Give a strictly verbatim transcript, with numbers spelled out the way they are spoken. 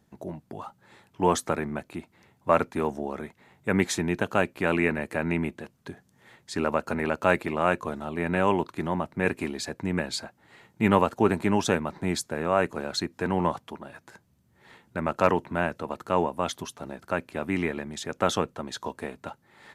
kumppua. Luostarinmäki, Vartiovuori ja miksi niitä kaikkia lieneekään nimitetty. Sillä vaikka niillä kaikilla aikoinaan lienee ollutkin omat merkilliset nimensä, niin ovat kuitenkin useimmat niistä jo aikoja sitten unohtuneet. Nämä karut mäet ovat kauan vastustaneet kaikkia viljelemis- ja tasoittamiskokeita,